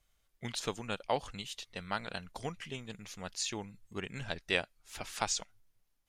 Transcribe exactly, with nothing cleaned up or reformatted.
Uns verwundert auch nicht der Mangel an grundlegenden Informationen über den Inhalt der "Verfassung".